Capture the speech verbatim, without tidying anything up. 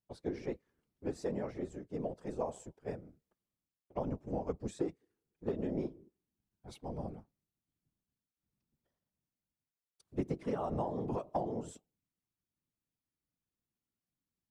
parce que j'ai le Seigneur Jésus qui est mon trésor suprême. Alors nous pouvons repousser l'ennemi à ce moment-là. Il est écrit en Nombre onze,